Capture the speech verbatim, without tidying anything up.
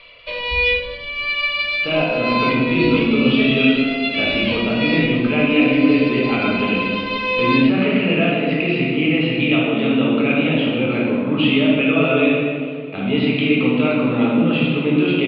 Está repercutiendo en todos ellos las importaciones de Ucrania libres de aranceles. El mensaje general es que se quiere seguir apoyando a Ucrania en su guerra con Rusia, pero a la vez también se quiere contar con algunos instrumentos que